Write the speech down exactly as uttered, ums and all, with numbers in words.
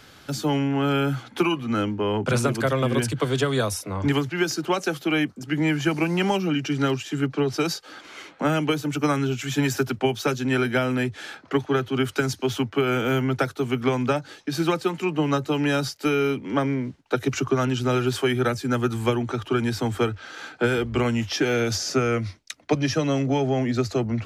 są e, trudne, bo... Prezydent Karol Nawrocki powiedział jasno. Niewątpliwie sytuacja, w której Zbigniew Ziobro nie może liczyć na uczciwy proces, e, bo jestem przekonany, że rzeczywiście niestety po obsadzie nielegalnej prokuratury w ten sposób e, tak to wygląda, jest sytuacją trudną, natomiast e, mam takie przekonanie, że należy swoich racji nawet w warunkach, które nie są fair, e, bronić e, z podniesioną głową i zostałbym